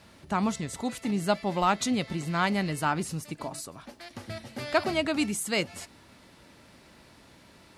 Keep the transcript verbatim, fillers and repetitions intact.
tamošnjoj skupštini za povlačenje priznanja nezavisnosti Kosova. Kako njega vidi svet?